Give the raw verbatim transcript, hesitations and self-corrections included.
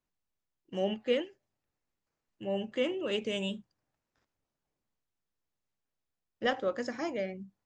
ممكن. ممكن وايه تاني؟ لا، بتبقى كذا حاجة يعني.